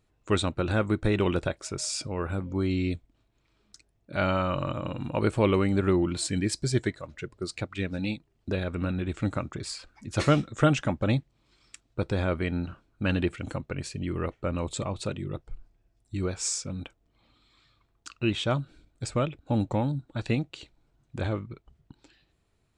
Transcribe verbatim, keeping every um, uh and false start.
For example, have we paid all the taxes, or have we um, are we following the rules in this specific country? Because Capgemini, they have in many different countries. It's a Fran- French company, but they have in many different companies in Europe and also outside Europe, U S and Asia as well, Hong Kong, I think. They have